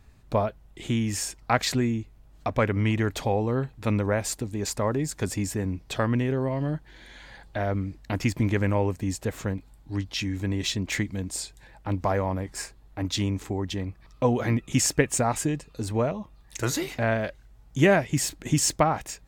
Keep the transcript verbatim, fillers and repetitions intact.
but he's actually about a meter taller than the rest of the Astartes because he's in Terminator armor, um, and he's been given all of these different rejuvenation treatments and bionics and gene forging. Oh, and he spits acid as well. Does he? Uh, yeah, he he spat